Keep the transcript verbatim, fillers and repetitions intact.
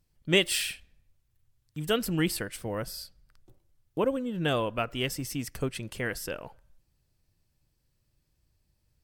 Mitch, you've done some research for us. What do we need to know about the S E C's coaching carousel?